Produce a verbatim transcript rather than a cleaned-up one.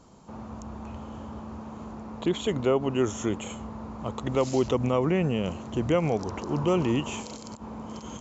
ты всегда будешь жить а когда будет обновление тебя могут удалить